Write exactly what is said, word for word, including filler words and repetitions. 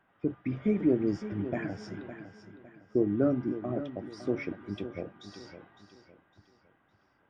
Your behavior is embarrassing. Go learn the art of social intercourse.